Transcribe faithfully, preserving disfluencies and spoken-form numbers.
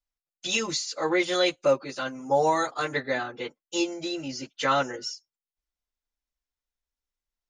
Fuse originally focused on more underground and indie music genres.